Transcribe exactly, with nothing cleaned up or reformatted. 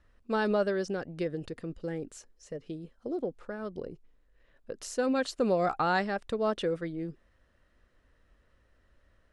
"My mother is not given to complaints," said he, a little proudly, "but so much the more I have to watch over you."